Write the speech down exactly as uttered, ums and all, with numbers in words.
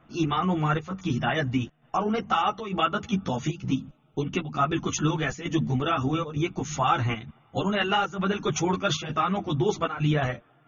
ईमान और मारिफत की हिदायत दी और उन्हें ताअत और इबादत की तौफीक दी। उनके मुकाबिल कुछ लोग ऐसे जो गुमराह हुए और ये कुफ्फार हैं और उन्हें अल्लाह अज़्ज़ व जल को छोड़कर शैतानों को दोस्त बना लिया है।